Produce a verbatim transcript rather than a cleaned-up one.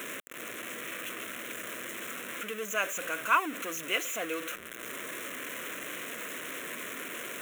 Привязаться к аккаунту Сбер Салют.